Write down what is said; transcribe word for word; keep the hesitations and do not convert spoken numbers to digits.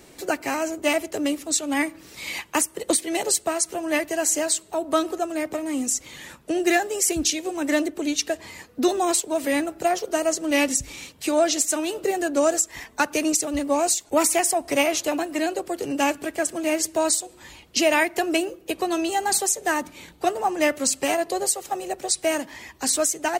da casa deve também funcionar as, os primeiros passos para a mulher ter acesso ao Banco da Mulher Paranaense. Um grande incentivo, uma grande política do nosso governo para ajudar as mulheres que hoje são empreendedoras a terem seu negócio. O acesso ao crédito é uma grande oportunidade para que as mulheres possam gerar também economia na sua cidade. Quando uma mulher prospera, toda a sua família prospera. A sua cidade